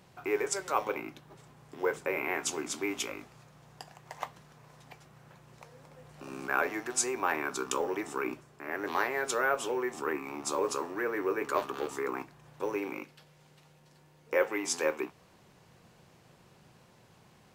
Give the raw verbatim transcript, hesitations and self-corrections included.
It is accompanied with a hands-free speech aid. Now you can see my hands are totally free, and my hands are absolutely free, so it's a really, really comfortable feeling. Believe me, every step that